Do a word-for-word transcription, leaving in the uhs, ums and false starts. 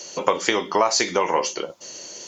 El perfil clàssic del rostre.